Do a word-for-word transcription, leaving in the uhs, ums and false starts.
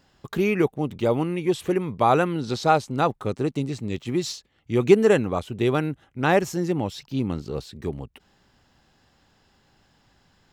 ٲخری لیوٗکھمُت گٮ۪وُن، یُس فلم بالم زٕ ساس نوَ خٲطرٕ تہنٛدِس نیٚچوِس یوگیندرن واسودیون نائر سٕنٛزِ موسیٖقی منٛز ٲس گیوٚمُت۔